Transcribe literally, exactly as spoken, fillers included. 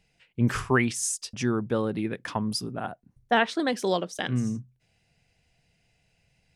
increased durability that comes with that. That actually makes a lot of sense. Mm.